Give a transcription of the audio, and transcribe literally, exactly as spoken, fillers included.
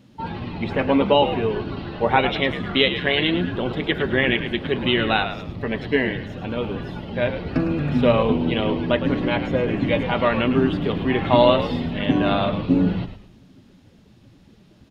you step on the ball field or have a chance to be at training, don't take it for granted because it could be your last. From experience, I know this, okay? So, you know, like Coach Mack said, if you guys have our numbers, feel free to call us, and uh,